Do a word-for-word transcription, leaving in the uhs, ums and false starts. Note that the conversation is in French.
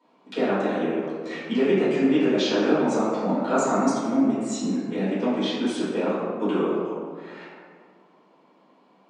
Et à l'intérieur, il avait accumulé de la chaleur dans un point grâce à un instrument de médecine et avait empêché de se perdre au dehors.